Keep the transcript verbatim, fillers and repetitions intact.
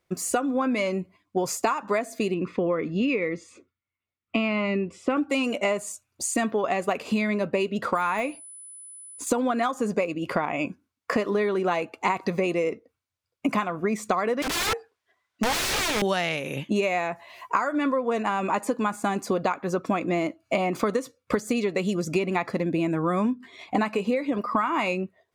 some women will stop breastfeeding for years, and something as simple as like hearing a baby cry, someone else's baby crying, could literally like activate it and kind of restart it again. No way. Yeah. I remember when um, I took my son to a doctor's appointment, and for this procedure that he was getting, I couldn't be in the room, and I could hear him crying,